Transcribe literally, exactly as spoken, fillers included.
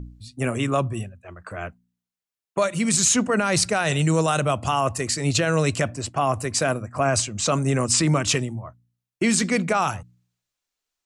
You know, he loved being a Democrat. But he was a super nice guy, and he knew a lot about politics, and he generally kept his politics out of the classroom, something you don't see much anymore. He was a good guy.